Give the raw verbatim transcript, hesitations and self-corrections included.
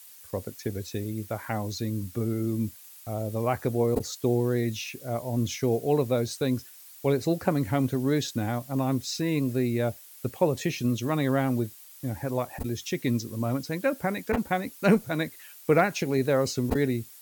productivity, the housing boom, uh, the lack of oil storage uh, onshore, all of those things. Well, it's all coming home to roost now, and I'm seeing the uh, the politicians running around with, you know, head like headless chickens at the moment, saying, "Don't panic, don't panic, don't panic." But actually, there are some really